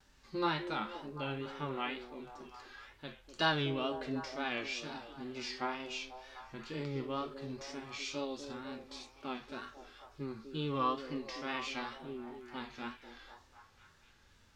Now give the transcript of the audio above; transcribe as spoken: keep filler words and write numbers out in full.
Like that, that is alright. Danny Welkin trash, and you trash. Danny Welkin trash all the time, like that. You Welkin trash, like that.